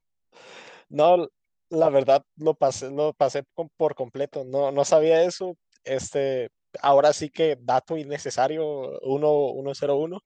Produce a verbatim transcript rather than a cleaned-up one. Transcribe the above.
No, la verdad lo pasé, lo pasé com- por completo. No, no sabía eso. Este, ahora sí que dato innecesario, uno, uno cero uno.